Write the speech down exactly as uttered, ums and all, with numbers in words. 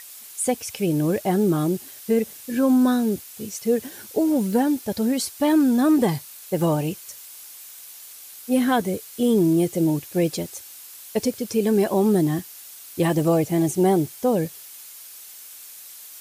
Sex kvinnor, en man. Hur romantiskt, hur oväntat och hur spännande det varit. Jag hade inget emot Bridget. Jag tyckte till och med om henne. Jag hade varit hennes mentor.